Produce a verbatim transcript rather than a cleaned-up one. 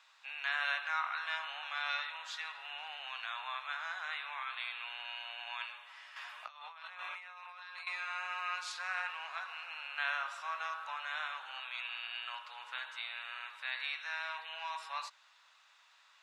إنا نعلم ما يسرون وما يعلنون أولم ير الإنسان أنا خلقناه من نطفة فإذا هو خصيم